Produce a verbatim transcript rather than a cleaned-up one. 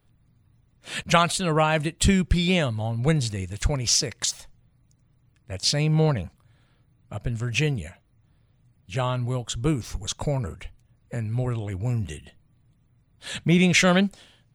Johnston arrived at two p.m. on Wednesday, the twenty-sixth. That same morning, up in Virginia, John Wilkes Booth was cornered and mortally wounded. Meeting Sherman,